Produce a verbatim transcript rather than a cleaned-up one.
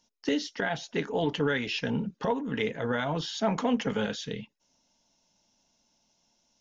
This drastic alteration probably aroused some controversy.